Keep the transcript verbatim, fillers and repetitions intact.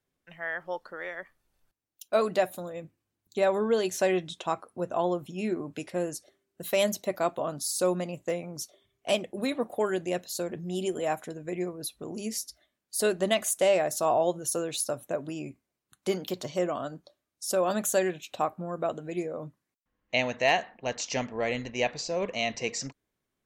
in her whole career. Oh, definitely. Yeah, we're really excited to talk with all of you because the fans pick up on so many things. And we recorded the episode immediately after the video was released. So the next day I saw all this other stuff that we didn't get to hit on. So I'm excited to talk more about the video. And with that, let's jump right into the episode and take some...